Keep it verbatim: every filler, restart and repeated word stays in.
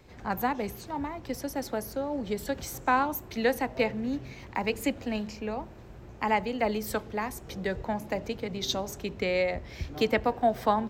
en disant, bien, c'est-tu normal que ça, ça soit ça, ou il y a ça qui se passe? Puis là, ça a permis, avec ces plaintes-là, à la Ville d'aller sur place puis de constater qu'il y a des choses qui étaient qui étaient pas conformes